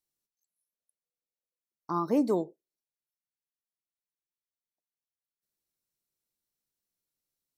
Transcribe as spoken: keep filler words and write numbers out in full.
Un rideau.